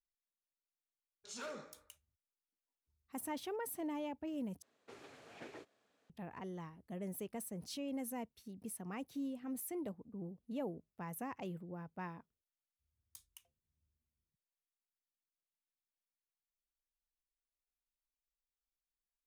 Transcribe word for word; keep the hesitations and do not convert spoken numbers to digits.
Hasashen masana ya bayyana cewa Allah garin zai kasance na zafi bisa maki hamsin da hudu yau ba za a yi ruwa ba.